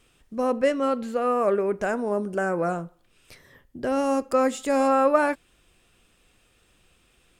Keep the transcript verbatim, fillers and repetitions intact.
bo bym od zolu tam omdlała do kościoła.